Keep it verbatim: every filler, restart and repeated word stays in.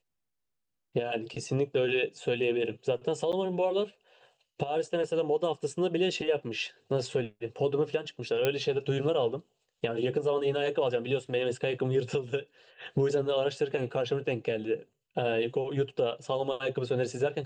Yani kesinlikle öyle söyleyebilirim. Zaten Salomon'un bu aralar Paris'te mesela moda haftasında bile şey yapmış. Nasıl söyleyeyim? Podyuma falan çıkmışlar. Öyle şeyler, duyumlar aldım. Yani yakın zamanda yeni ayakkabı alacağım. Biliyorsun benim eski ayakkabım yırtıldı. Bu yüzden de araştırırken karşıma denk geldi. Ee, YouTube'da sağlam ayakkabısı önerisi izlerken